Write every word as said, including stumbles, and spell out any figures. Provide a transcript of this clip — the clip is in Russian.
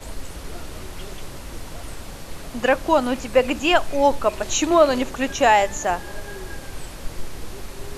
Дракон, у тебя где око? Почему оно не включается?